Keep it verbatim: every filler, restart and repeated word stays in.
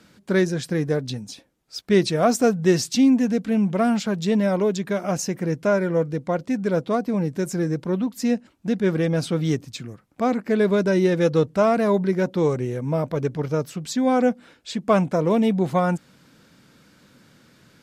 treizeci și trei de arginți. Specia asta descinde de prin branșa genealogică a secretarilor de partid de la toate unitățile de producție de pe vremea sovieticilor. Parcă le văd aici avea dotarea obligatorie, mapa de purtat subțioară și pantalonii bufanți.